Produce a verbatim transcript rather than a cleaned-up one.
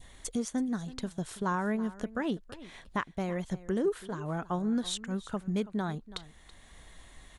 It is the night of the flowering of the brake, that beareth a blue flower on the stroke of midnight.